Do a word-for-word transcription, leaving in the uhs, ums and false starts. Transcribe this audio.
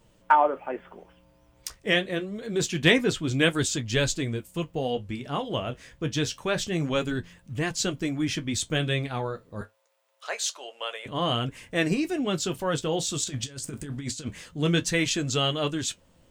out of high schools. And and Mister Davis was never suggesting that football be outlawed, but just questioning whether that's something we should be spending our, our high school money on. And he even went so far as to also suggest that there be some limitations on others